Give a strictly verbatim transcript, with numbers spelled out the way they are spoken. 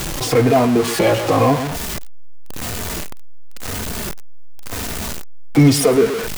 nostra grande offerta, no? Mi state